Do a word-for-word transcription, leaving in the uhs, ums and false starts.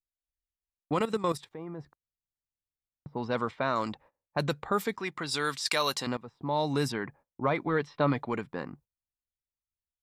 One of the most famous fossils ever found had the perfectly preserved skeleton of a small lizard right where its stomach would have been.